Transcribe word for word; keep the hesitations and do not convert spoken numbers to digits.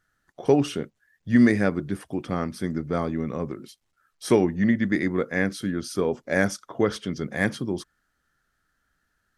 quotient, you may have a difficult time seeing the value in others. So you need to be able to answer yourself, ask questions and answer those